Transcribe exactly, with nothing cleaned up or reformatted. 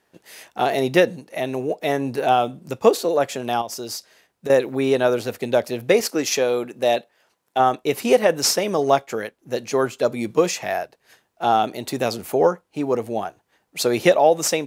uh, and he didn't. And, and uh, the post-election analysis that we and others have conducted basically showed that um, if he had had the same electorate that George W. Bush had um, in two thousand four, he would have won. So he hit all the same